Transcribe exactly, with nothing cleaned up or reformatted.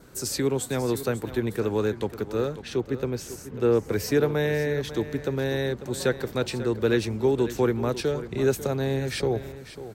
Със сигурност няма да оставим противника да владее топката. Ще опитаме да пресираме, ще опитаме по всякакъв начин да отбележим гол, да отворим мача и да стане шоу.